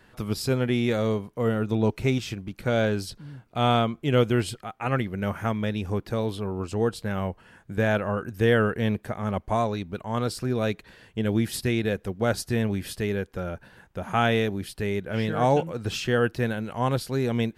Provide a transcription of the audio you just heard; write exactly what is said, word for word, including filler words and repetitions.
the vicinity of or the location because, um, you know, there's I don't even know how many hotels or resorts now that are there in Ka'anapali. But honestly, like, you know, we've stayed at the Westin, we've stayed at the the Hyatt, we've stayed, I mean, Sheraton. all the Sheraton. And honestly, I mean,